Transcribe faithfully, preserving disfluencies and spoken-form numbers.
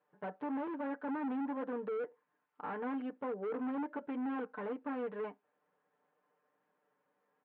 பத்து மைல் வழக்கமா நீந்துவதுண்டு. ஆனால் இப்ப ஒரு மைலுக்கு பின்னால் களைப்பாயிடுறேன்.